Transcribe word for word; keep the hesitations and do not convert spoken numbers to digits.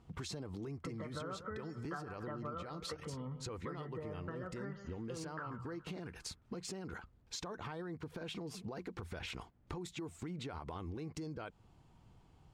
percent of LinkedIn users don't visit other leading job sites. So if you're not looking on LinkedIn, you'll miss out on great candidates like Sandra. Start hiring professionals like a professional. Post your free job on LinkedIn.